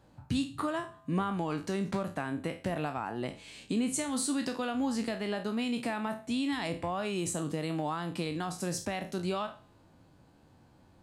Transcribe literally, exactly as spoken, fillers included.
piccola ma molto importante per la valle. Iniziamo subito con la musica della domenica mattina e poi saluteremo anche il nostro esperto di oggi.